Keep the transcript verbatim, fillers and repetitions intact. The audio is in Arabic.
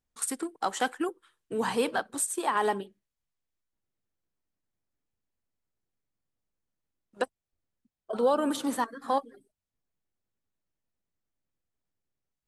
شخصيته او شكله، وهيبقى بصي عالمي. بس ادواره مش مساعده خالص.